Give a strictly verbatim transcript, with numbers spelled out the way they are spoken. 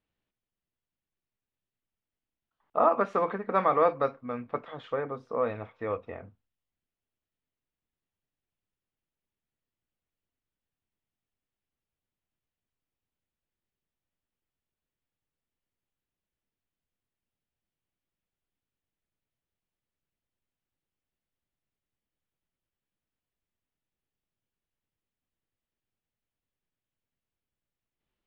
اه بس هو كده كده مع الوقت بت- بنفتح شوية، بس اه يعني احتياط يعني.